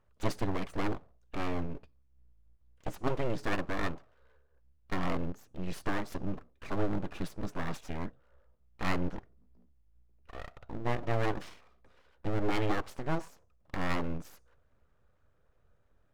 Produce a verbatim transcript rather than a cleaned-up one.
just to the next level. And it's one thing you start a band, and you start something, I remember Christmas last year, and uh, there, there, were, there were many obstacles, and